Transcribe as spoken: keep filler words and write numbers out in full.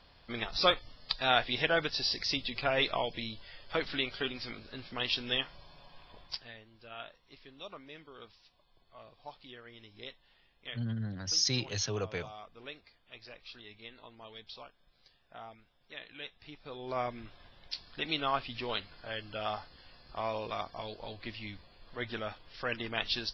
coming out. So uh, if you head over to Succeed U K, I'll be hopefully including some information there. And uh, if you're not a member of uh, Hockey Arena yet, you know, mm, sí, es europeo. Uh, the link is actually again on my website. Um, yeah, let people um, let me know if you join, and uh, I'll, uh, I'll I'll give you regular friendly matches.